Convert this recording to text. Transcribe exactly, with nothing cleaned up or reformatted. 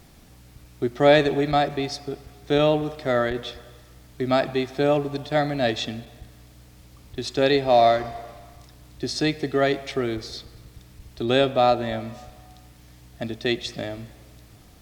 We pray that we might be filled with courage, we might be filled with determination to study hard, to seek the great truths, to live by them, and to teach them.